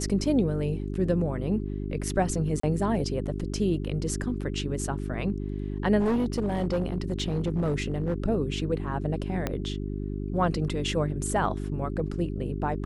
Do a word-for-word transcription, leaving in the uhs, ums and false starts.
continually through the morning, expressing his anxiety at the fatigue and discomfort she was suffering, and alluded to landing and to the change of motion and repose she would have in a carriage, wanting to assure himself more completely by